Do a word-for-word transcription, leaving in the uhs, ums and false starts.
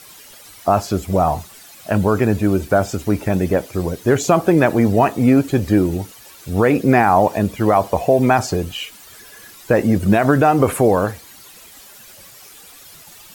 us as well. And we're going to do as best as we can to get through it. There's something that we want you to do right now and throughout the whole message that you've never done before.